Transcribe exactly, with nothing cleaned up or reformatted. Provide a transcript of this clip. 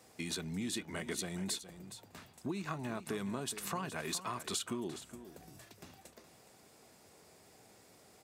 and music magazines, we hung out there most Fridays after school.